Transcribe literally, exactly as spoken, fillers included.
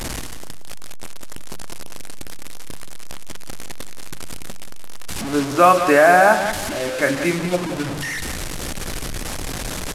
بالظبط، يا كان تيم